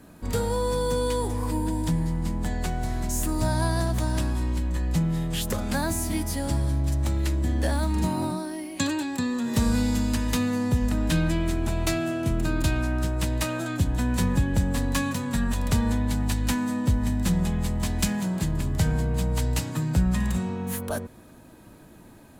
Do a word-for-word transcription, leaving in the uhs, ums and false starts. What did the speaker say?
Духу слава, что нас ведет домой. В под...